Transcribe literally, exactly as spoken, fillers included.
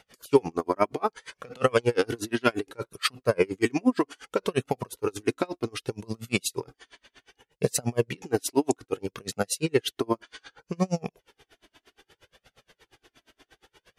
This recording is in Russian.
темного раба, которого они разряжали как шута и вельможу, который их попросту развлекал, потому что им было весело. Это самое обидное слово, которое они произносили, что, ну,